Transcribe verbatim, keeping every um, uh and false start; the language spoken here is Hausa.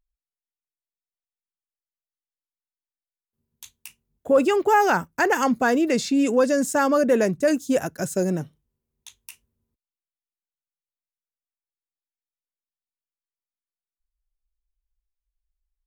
Kogin Kwara ana amfani da shi wajen samar da lantarki a ƙasar nan.